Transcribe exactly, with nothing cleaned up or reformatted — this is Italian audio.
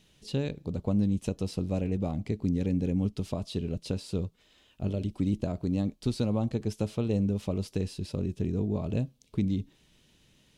C'è da quando ho iniziato a salvare le banche, quindi a rendere molto facile l'accesso alla liquidità, quindi anche, tu sei una banca che sta fallendo, fa lo stesso, i soldi te li do uguale, quindi